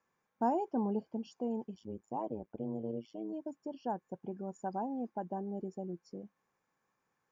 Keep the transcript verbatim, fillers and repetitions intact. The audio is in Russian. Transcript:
Поэтому Лихтенштейн и Швейцария приняли решение воздержаться при голосовании по данной резолюции.